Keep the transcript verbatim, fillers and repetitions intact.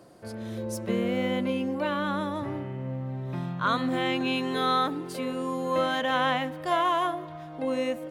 Spinning round, I'm hanging on to what I've got with